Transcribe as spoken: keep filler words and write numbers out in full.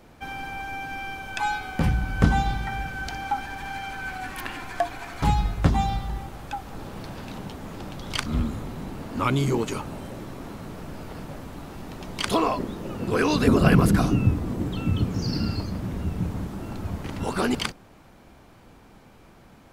何用じゃ。殿、ご用でございますか。他に